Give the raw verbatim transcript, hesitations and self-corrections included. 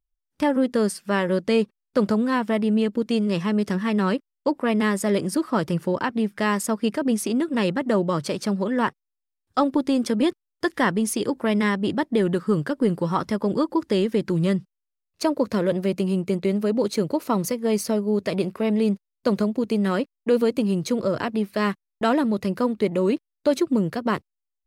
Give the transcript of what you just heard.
Theo Reuters và rờ tê, Tổng thống Nga Vladimir Putin ngày hai mươi tháng hai nói, Ukraine ra lệnh rút khỏi thành phố Avdiivka sau khi các binh sĩ nước này bắt đầu bỏ chạy trong hỗn loạn. Ông Putin cho biết, tất cả binh sĩ Ukraine bị bắt đều được hưởng các quyền của họ theo Công ước quốc tế về tù nhân. Trong cuộc thảo luận về tình hình tiền tuyến với Bộ trưởng Quốc phòng Sergei Shoigu tại Điện Kremlin, Tổng thống Putin nói, đối với tình hình chung ở Avdiivka, đó là một thành công tuyệt đối, tôi chúc mừng các bạn.